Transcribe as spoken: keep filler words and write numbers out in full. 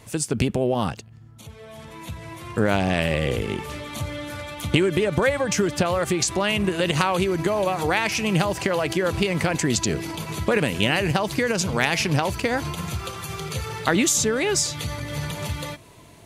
if it's the people want. Right. He would be a braver truth teller if he explained that how he would go about rationing healthcare like European countries do. Wait a minute, United Healthcare doesn't ration healthcare? Are you serious?